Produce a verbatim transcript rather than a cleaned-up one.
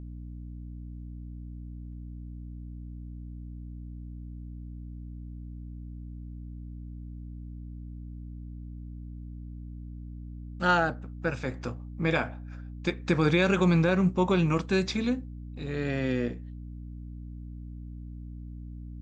Ah, p- perfecto. Mira, te, te podría recomendar un poco el norte de Chile. Eh,